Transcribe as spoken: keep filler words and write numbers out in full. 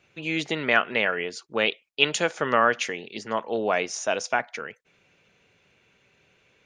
used in mountain areas where interferometry is not always satisfactory.